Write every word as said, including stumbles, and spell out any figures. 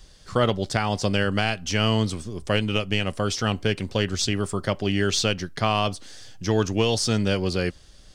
incredible talents on there. Matt Jones ended up being a first-round pick and played receiver for a couple of years. Cedric Cobbs, George Wilson, that was a